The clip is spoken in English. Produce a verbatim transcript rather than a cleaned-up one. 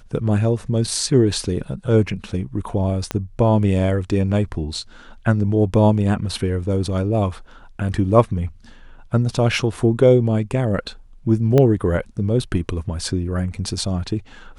that my health most seriously and urgently requires the balmy air of dear Naples, and the more balmy atmosphere of those I love, and who love me, and that I shall forego my garret, with more regret than most people of my silly rank in society,